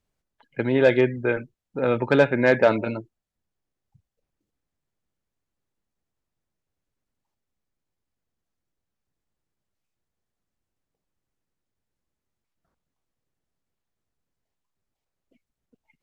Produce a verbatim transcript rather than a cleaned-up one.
جميلة جدا. أنا باكلها في النادي عندنا.